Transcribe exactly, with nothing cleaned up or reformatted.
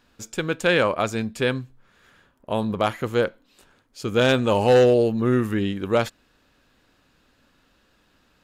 It's Timoteo, as in Tim, on the back of it. So then the whole movie, the rest